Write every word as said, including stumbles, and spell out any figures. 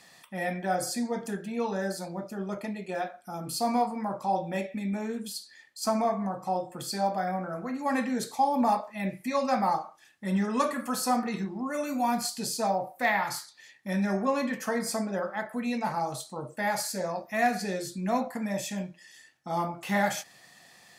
and uh, see what their deal is and what they're looking to get. Um, some of them are called Make Me Moves. Some of them are called For Sale by Owner. And what you want to do is call them up and feel them out. And you're looking for somebody who really wants to sell fast, and they're willing to trade some of their equity in the house for a fast sale, as is, no commission, um, cash.